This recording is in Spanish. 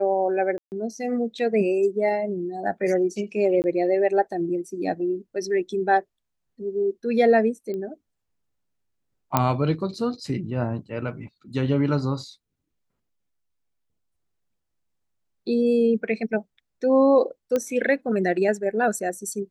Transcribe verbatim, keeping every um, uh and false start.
la verdad no sé mucho de ella ni nada, pero dicen que debería de verla también si ya vi, pues Breaking Bad. Tú, tú ya la viste, ¿no? Ah, Better Call Saul, sí, ya, ya la vi. Ya, ya vi las dos. Y, por ejemplo, ¿tú, tú sí recomendarías verla? O sea, sí, sí,